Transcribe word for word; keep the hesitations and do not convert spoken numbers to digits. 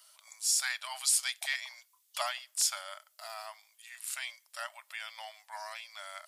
said, obviously getting data, um, you think that would be a non-brainer.